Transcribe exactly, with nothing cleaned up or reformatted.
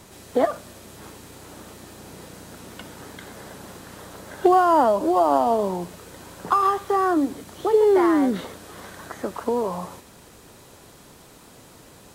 Yeah. Whoa. Whoa. Awesome. Look at that. Looks so cool.